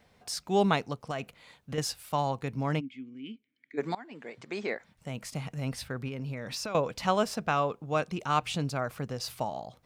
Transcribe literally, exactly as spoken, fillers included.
school might look like this fall. Good morning, Julie. Good morning. Great to be here. Thanks to, thanks for being here. So tell us about what the options are for this fall.